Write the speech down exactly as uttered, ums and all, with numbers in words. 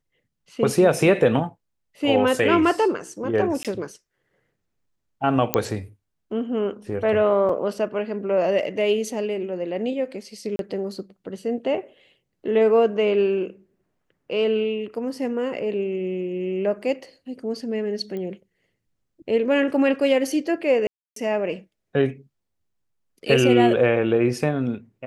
Sí, Pues sí, a sí. siete, ¿no? Sí, O ma- no, mata seis. más, Y mata el... muchos más. Ah, no, pues sí, Ujú. cierto. Pero, o sea, por ejemplo, de, de ahí sale lo del anillo, que sí, sí lo tengo súper presente. Luego del, el, ¿cómo se llama? El locket, ay, ¿cómo se llama en español? El, bueno, como el collarcito que de- se abre. El, Ese el, era, eh, le dicen